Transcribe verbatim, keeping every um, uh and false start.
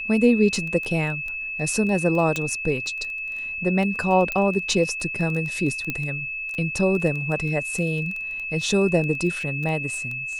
When they reached the camp, as soon as a lodge was pitched, the man called all the chiefs to come and feast with him, and told them what he had seen, and showed them the different medicines.